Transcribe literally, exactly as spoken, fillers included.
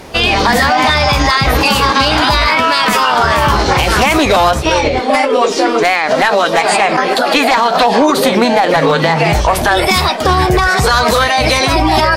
Ez nem igaz? Nem, nem old meg semmi. tizenhattól húszig minden megold, de aztán... tizenhat tonnás! Az angol reggeli...